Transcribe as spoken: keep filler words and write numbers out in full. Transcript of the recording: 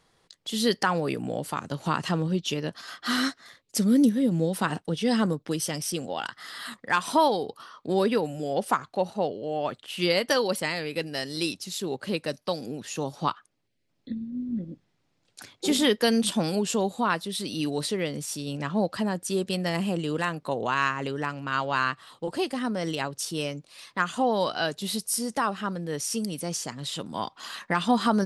就是当我有魔法的话，他们会觉得啊，怎么你会有魔法？我觉得他们不会相信我啦。然后我有魔法过后，我觉得我想要有一个能力，就是我可以跟动物说话。嗯，就是跟宠物说话，就是以我是人形，然后我看到街边的那些流浪狗啊、流浪猫啊，我可以跟他们聊天，然后呃，就是知道他们的心里在想什么，然后他们